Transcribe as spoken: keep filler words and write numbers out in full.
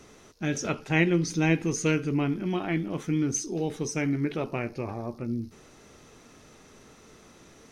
Als Abteilungsleiter sollte man immer ein offenes Ohr für seine Mitarbeiter haben.